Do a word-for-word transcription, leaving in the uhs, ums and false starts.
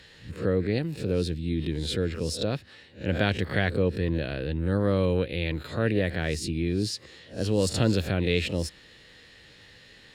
program for those of you doing surgical stuff, and about to crack open uh, the neuro and cardiac I C Us, as well as tons of foundational